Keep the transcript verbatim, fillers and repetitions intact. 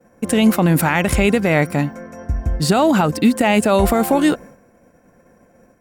verbetering van hun vaardigheden werken. Zo houdt u tijd over voor uw